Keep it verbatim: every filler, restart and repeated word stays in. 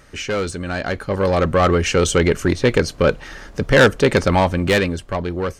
shows. I mean, I, I cover a lot of Broadway shows, so I get free tickets, but the pair of tickets I'm often getting is probably worth